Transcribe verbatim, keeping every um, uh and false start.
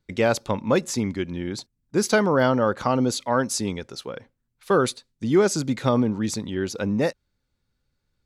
The gas pump might seem good news. This time around, our economists aren't seeing it this way. First, the U S has become in recent years a net